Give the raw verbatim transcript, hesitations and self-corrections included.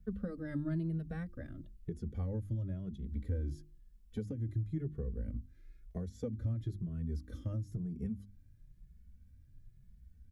program running in the background. It's a powerful analogy because, just like a computer program, our subconscious mind is constantly influenced.